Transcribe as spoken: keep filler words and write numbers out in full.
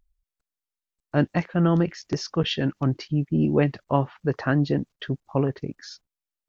An economics discussion on T V went off the tangent to politics.